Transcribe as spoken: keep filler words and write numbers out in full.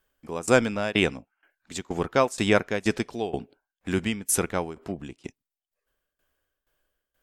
глазами на арену, где кувыркался ярко одетый клоун, любимец цирковой публики.